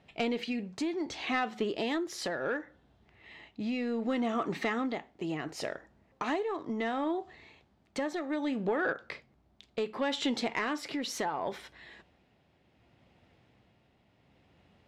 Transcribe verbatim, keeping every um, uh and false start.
And if you didn't have the answer, you went out and found the answer. I don't know, doesn't really work. A question to ask yourself,